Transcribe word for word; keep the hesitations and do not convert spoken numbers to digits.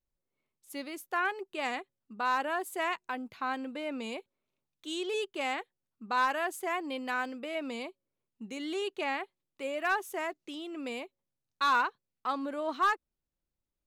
सिविस्तानकेँ बारह सए अन्ठानबे मे, किलीकेँ बारह सए निनानबे मे, दिल्लीकेँ तेरह सए तीन मे आ अमरोहा